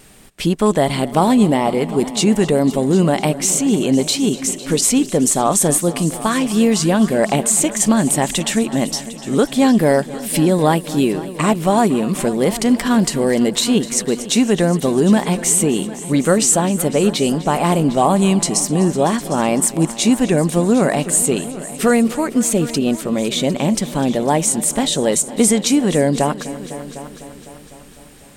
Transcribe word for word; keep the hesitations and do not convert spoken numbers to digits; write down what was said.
People that had volume added with Juvederm Voluma X C in the cheeks perceived themselves as looking five years younger at six months after treatment. Look younger, feel like you. Add volume for lift and contour in the cheeks with Juvederm Voluma X C. Reverse signs of aging by adding volume to smooth laugh lines with Juvederm Volure X C. For important safety information and to find a licensed specialist, visit Juvederm dot com.